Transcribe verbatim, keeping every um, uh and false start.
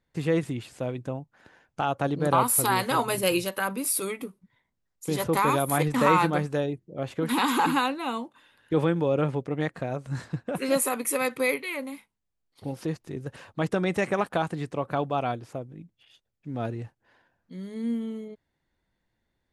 se já existe, sabe? Então, tá, tá liberado fazer Nossa, essas não, mas aí já tá absurdo. Você já Pensou tá pegar mais dez de mais ferrado. dez. Eu acho que eu, que Ah, não. eu vou embora, eu vou pra minha casa. Você já sabe que você vai perder, né? Com certeza. Mas também tem aquela carta de trocar o baralho, sabe? Ixi, Maria. Hum.